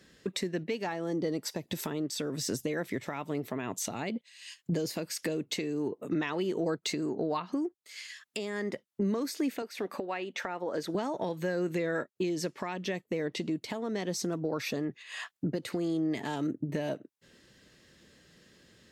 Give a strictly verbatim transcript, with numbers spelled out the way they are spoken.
to the Big Island and expect to find services there if you're traveling from outside. Those folks go to Maui or to Oahu. And mostly folks from Kauai travel as well, although there is a project there to do telemedicine abortion between um, the